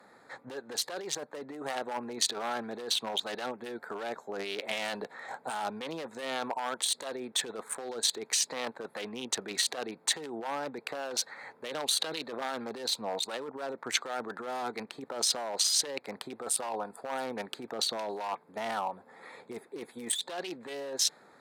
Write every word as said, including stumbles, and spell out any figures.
The, the studies that they do have on these divine medicinals, they don't do correctly, and uh, many of them aren't studied to the fullest extent that they need to be studied to. Why? Because they don't study divine medicinals. They would rather prescribe a drug and keep us all sick and keep us all inflamed and keep us all locked down. If, if you studied this